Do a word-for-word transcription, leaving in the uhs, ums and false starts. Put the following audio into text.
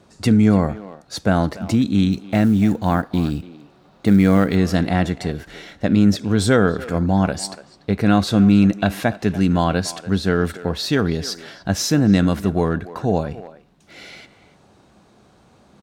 Demure, spelled D E M U R E. Demure is an adjective that means reserved or modest. It can also mean affectedly modest, reserved, or serious, a synonym of the word coy.